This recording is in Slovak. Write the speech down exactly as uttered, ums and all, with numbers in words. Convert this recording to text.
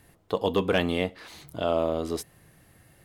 to odobranie zo